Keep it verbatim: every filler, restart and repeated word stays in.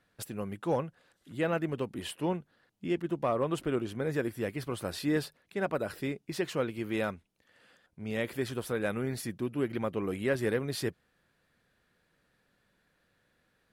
αστυνομικών για να αντιμετωπιστούν οι επί του παρόντος περιορισμένες διαδικτυακές προστασίες και να παταχθεί η σεξουαλική βία. Μια έκθεση του Αυστραλιανού Ινστιτούτου Εγκληματολογίας διερεύνησε